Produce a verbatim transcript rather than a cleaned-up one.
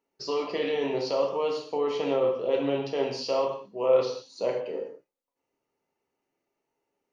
It is located in the southwest portion of Edmonton's South West sector.